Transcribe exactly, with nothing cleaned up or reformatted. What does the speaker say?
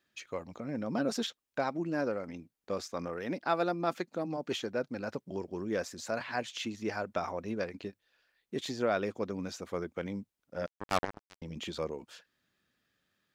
چیکار میکنه اینا. من راستش قبول ندارم این داستانا رو. یعنی اولا من فکر کنم ما به شدت ملت قرقرویی هستیم، سر هر چیزی هر بهانه‌ای برای اینکه یه چیزی رو علیه خودمون استفاده کنیم این چیزا رو